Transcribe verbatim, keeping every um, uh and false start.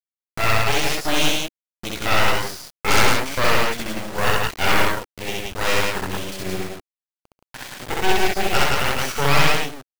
Basically, because I'm trying to work out a plan for me to, basically, I'm trying